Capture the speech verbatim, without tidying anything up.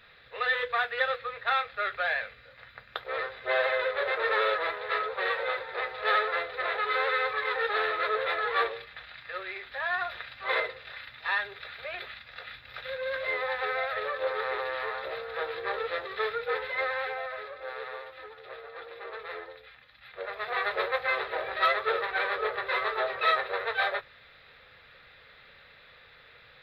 Played by the Edison Concert Band. Louisa and Smith.